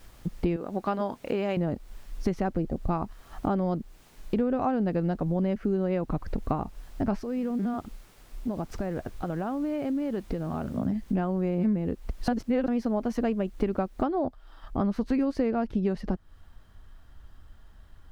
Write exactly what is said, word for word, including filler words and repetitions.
っていう他の エーアイ の生成アプリとかあのいろいろあるんだけど、なんかモネ風の絵を描くとか、なんかそういういろんなのが使える、あのランウェイ エムエル っていうのがあるのね。ランウェイ エムエル ってで、その私が今行ってる学科のあの卒業生が起業してた